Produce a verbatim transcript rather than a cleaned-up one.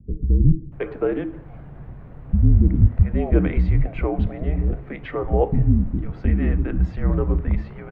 Activated. You then go to E C U controls menu and feature unlock. You'll see there that the serial number of the E C U